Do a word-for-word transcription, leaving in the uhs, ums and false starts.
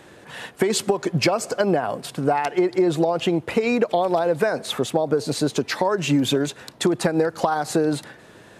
Facebook just announced that it is launching paid online events for small businesses to charge users to attend their classes,